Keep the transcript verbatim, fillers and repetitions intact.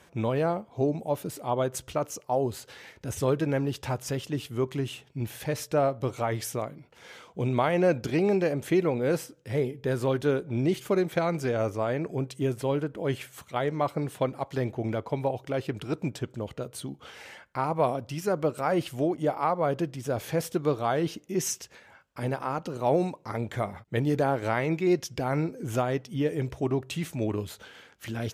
neuer Homeoffice-Arbeitsplatz aus. Das sollte nämlich tatsächlich wirklich ein fester Bereich sein. Und meine dringende Empfehlung ist, hey, der sollte nicht vor dem Fernseher sein und ihr solltet euch frei machen von Ablenkungen. Da kommen wir auch gleich im dritten Tipp noch dazu. Aber dieser Bereich, wo ihr arbeitet, dieser feste Bereich ist eine Art Raumanker. Wenn ihr da reingeht, dann seid ihr im Produktivmodus. Vielleicht